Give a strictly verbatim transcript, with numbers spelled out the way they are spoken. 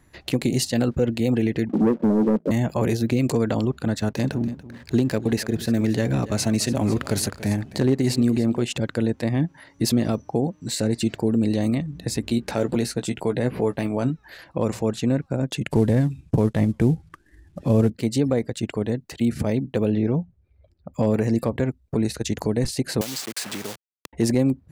क्योंकि इस चैनल पर गेम रिलेटेड वीडियो बनाए जाते हैं और इस गेम को अगर डाउनलोड करना चाहते हैं तो लिंक आपको डिस्क्रिप्शन में मिल जाएगा, आप आसानी से डाउनलोड कर सकते हैं। चलिए तो इस न्यू गेम को स्टार्ट कर लेते हैं। इसमें आपको सारे चीट कोड मिल जाएंगे, जैसे कि थार पुलिस का चीट कोड है फोर टाइम वन और फॉर्च्यूनर का चीट कोड है फोर टाइम टू और के जी एफ बाइक का चीट कोड है थ्री फाइव डबल ज़ीरो और हेलीकॉप्टर पुलिस का चीट कोड है सिक्स वन सिक्स ज़ीरो। इस गेम